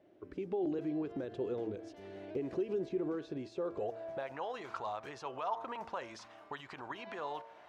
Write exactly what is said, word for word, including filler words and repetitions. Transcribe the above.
for people living with mental illness. In Cleveland's University Circle, Magnolia Club is a welcoming place where you can rebuild